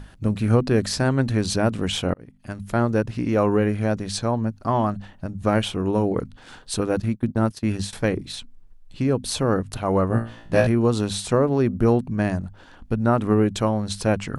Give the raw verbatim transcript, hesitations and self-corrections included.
Don Quixote examined his adversary, and found that he already had his helmet on and visor lowered, so that he could not see his face. He observed, however, that he was a sturdily built man, but not very tall in stature.